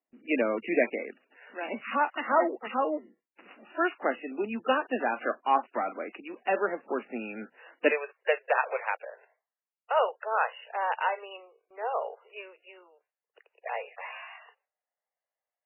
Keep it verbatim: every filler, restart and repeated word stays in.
you know, two decades. Right. How, how, how, first question, when you got Disaster off-Broadway, could you ever have foreseen that it was, that that would happen? Oh, gosh. Uh, I mean, no. You, you, I,